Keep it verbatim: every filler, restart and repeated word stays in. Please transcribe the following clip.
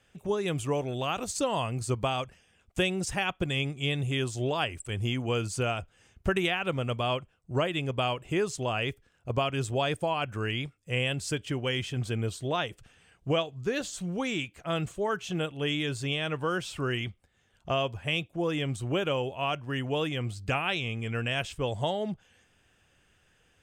Williams wrote a lot of songs about things happening in his life, and he was uh, pretty adamant about writing about his life, about his wife Audrey, and situations in his life. Well, this week, unfortunately, is the anniversary of Hank Williams' widow, Audrey Williams, dying in her Nashville home.